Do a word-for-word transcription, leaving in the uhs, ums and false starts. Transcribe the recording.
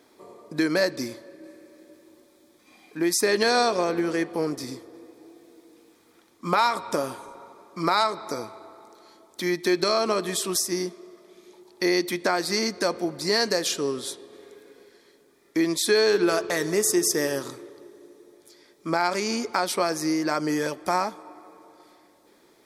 de m'aider. Le Seigneur lui répondit, Marthe, Marthe, tu te donnes du souci et tu t'agites pour bien des choses. Une seule est nécessaire. Marie a choisi la meilleure part